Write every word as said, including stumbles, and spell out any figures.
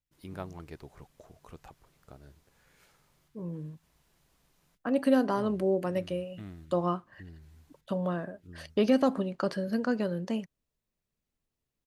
인간관계도 그렇고 그렇다 보니까는 음. 아니, 그냥 나는 음, 뭐, 음, 만약에 음, 너가 음, 정말 음, 얘기하다 보니까 드는 생각이었는데,